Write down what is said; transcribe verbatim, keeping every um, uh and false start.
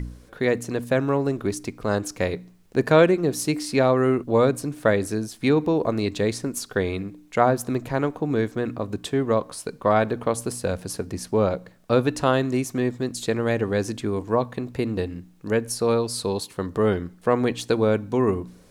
creates an ephemeral linguistic landscape. The coding of six Yaru words and phrases viewable on the adjacent screen drives the mechanical movement of the two rocks that grind across the surface of this work. Over time, these movements generate a residue of rock and pindon, red soil sourced from Broome, from which the word buru.